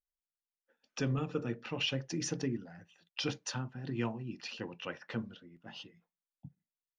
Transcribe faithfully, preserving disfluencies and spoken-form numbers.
Dyma fyddai prosiect isadeiledd drytaf erioed Llywodraeth Cymru felly.